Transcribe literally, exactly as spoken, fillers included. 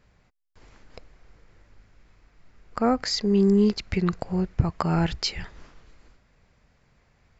как сменить пин код по карте